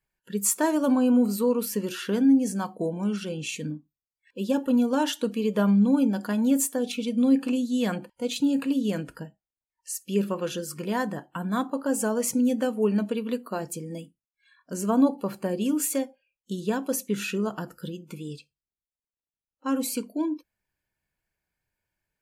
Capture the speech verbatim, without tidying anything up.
представила моему взору совершенно незнакомую женщину. И я поняла, что передо мной наконец-то очередной клиент, точнее клиентка. С первого же взгляда она показалась мне довольно привлекательной. Звонок повторился, и я поспешила открыть дверь. Пару секунд